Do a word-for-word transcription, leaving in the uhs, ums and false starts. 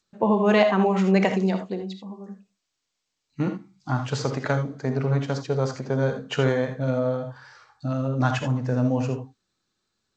pohovore a môžu negatívne ovplyvniť pohovor. Hm? A čo sa týka tej druhej časti otázky, teda, čo je, na čo oni teda môžu